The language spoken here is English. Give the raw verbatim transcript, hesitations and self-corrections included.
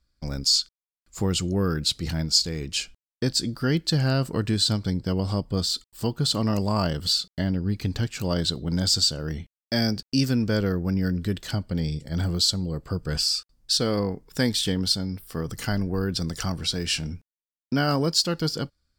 for his words behind the stage. It's great to have or do something that will help us focus on our lives and recontextualize it when necessary. And even better when you're in good company and have a similar purpose. So thanks, Jameson, for the kind words and the conversation. Now let's start this episode